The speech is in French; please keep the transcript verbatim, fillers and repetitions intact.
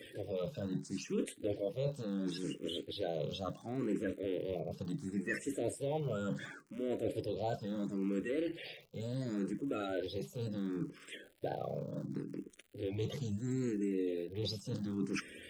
pour euh, faire des petits shoots. Donc en fait, euh, j'apprends, on, on, on fait des petits exercices ensemble, euh, moi en tant que photographe et moi en tant que modèle. Et euh, du coup, bah, j'essaie de, bah, de, de maîtriser des logiciels de photo.